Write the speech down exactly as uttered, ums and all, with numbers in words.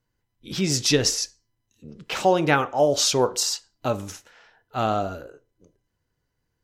he's just calling down all sorts of uh,